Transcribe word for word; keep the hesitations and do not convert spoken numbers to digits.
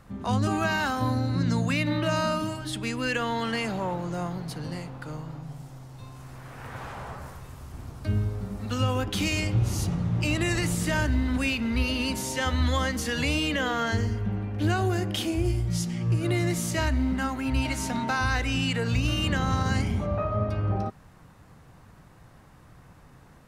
All around when the wind blows, we would only hold on to let go. Blow a kiss into the sun, we need someone to lean on. Blow a kiss into the sun, all we need is somebody to lean on.